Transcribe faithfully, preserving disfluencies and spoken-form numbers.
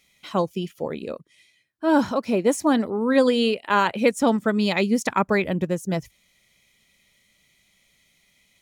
healthy for you. Oh, okay, this one really uh, hits home for me. I used to operate under this myth.